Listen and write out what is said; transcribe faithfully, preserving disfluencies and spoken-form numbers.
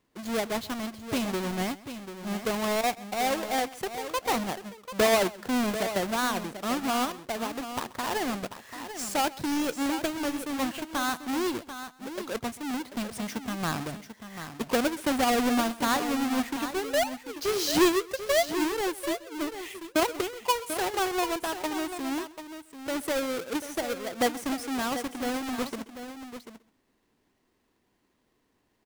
de agachamento de pêndulo, né? Então, é, é, é o que você tem com a perna. Dói, cansa, é pesado? Aham, uhum, pesado pra caramba. Só que não tem mais assim, vamos chutar. E eu passei muito tempo sem chutar nada. E quando você fez aula de massagem, eu não chuto também. De jeito nenhum, assim. Não tem condição mais levantar a perna assim. Pensei, isso deve ser um sinal, só que daí eu não gostei.